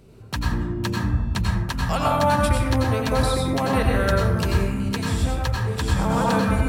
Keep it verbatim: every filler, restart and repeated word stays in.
All I want you to do is want it, okay? I wanna be